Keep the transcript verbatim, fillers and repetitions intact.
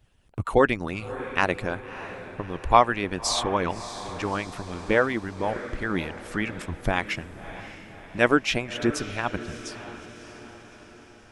Accordingly, Attica, from the poverty of its soil, enjoying from a very remote period freedom from faction, never changed its inhabitants.